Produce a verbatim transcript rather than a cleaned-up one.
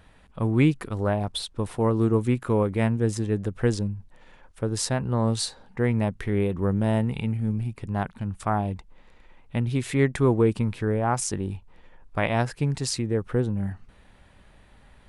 A week elapsed before Ludovico again visited the prison, for the sentinels during that period were men in whom he could not confide, and he feared to awaken curiosity by asking to see their prisoner.